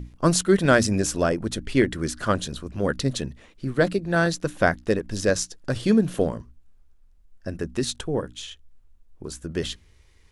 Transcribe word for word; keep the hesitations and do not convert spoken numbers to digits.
On scrutinizing this light, which appeared to his conscience with more attention, he recognized the fact that it possessed a human form, and that this torch was the bishop.